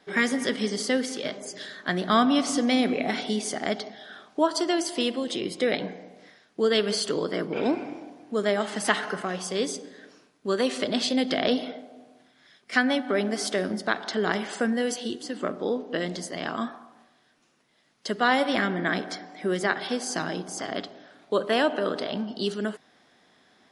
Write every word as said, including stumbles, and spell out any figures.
In the presence of his associates and the army of Samaria, he said, "What are those feeble Jews doing? Will they restore their wall? Will they offer sacrifices? Will they finish in a day? Can they bring the stones back to life from those heaps of rubble, burned as they are?" Tobiah the Ammonite, who was at his side, said, "What they are building, even of